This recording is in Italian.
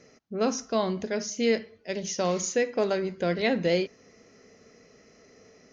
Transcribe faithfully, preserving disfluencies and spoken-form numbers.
Lo scontro si risolse con la vittoria dei